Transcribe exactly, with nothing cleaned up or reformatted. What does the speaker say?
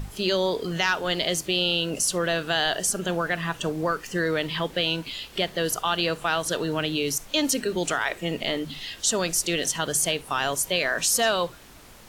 feel that one as being sort of uh, something we're going to have to work through and helping get those audio files that we want to use into Google Drive and, and showing students how to save files there. So